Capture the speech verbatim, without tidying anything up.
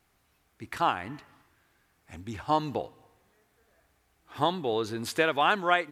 Be kind and be humble. Humble is instead of I'm right